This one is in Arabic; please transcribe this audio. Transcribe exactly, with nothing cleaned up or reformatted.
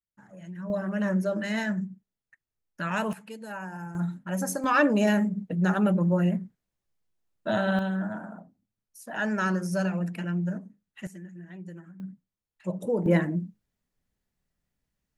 يعني هو عملها نظام ايه، تعارف كده، على اساس انه عمي يعني ابن عم بابايا. ف سألنا عن الزرع والكلام ده، بحيث ان احنا عندنا حقول يعني.